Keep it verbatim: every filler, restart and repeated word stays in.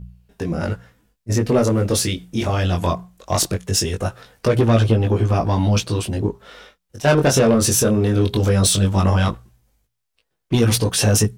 niin siitä tulee semmoinen tosi ihaileva aspekti siitä. Toki varsinkin on niin kuin hyvä vaan muistutus, niin kuin, että se mikä siellä on, siis siellä on niin Tove Janssonin vanhoja piirustuksia ja sitten